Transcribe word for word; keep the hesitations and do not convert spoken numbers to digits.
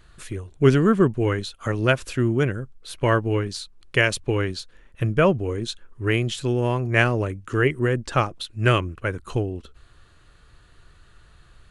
field, where the river buoys are left through winter. Spar buoys, gas buoys, and bell buoys ranged along now like great red tops numbed by the cold.